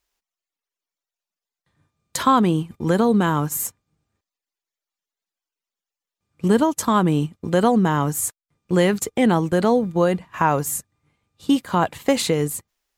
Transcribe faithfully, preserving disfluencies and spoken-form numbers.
Tommy, little mouse. Little Tommy, little mouse, lived in a little wood house. He caught fishes